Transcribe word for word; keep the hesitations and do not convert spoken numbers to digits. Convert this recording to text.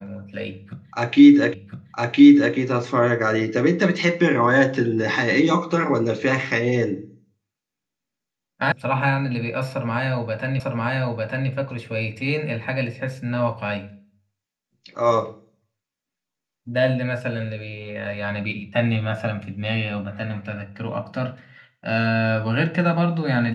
تلاقيك. اكيد اكيد اكيد اكيد هتفرج عليه. طب انت بتحب الروايات الحقيقيه اكتر ولا فيها خيال؟ أنا بصراحة يعني اللي بيأثر معايا وبتني أثر معايا وبتني فاكره شويتين الحاجة اللي تحس إنها واقعية. اه. ده اللي مثلا اللي بي يعني بيتني مثلا في دماغي وبتني متذكره أكتر. آه وغير كده برضو يعني